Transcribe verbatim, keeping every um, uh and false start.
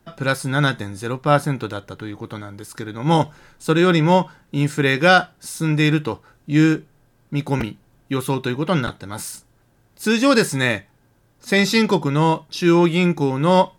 プラス ななてんゼロパーセント だったということなんですけれども、それよりもインフレが進んでいるという見込み、予想ということになっています。通常ですね、先進国の中央銀行の